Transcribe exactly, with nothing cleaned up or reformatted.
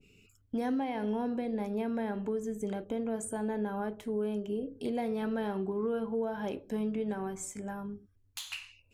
Nyama ya ng'ombe na nyama ya mbuzi zinapendwa sana na watu wengi, ila nyama ya nguruwe huwa haipendwi na Waislamu.